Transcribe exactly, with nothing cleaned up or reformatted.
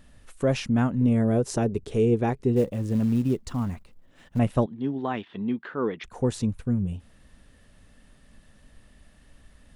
Fresh mountain air outside the cave acted as an immediate tonic, and I felt new life and new courage coursing through me.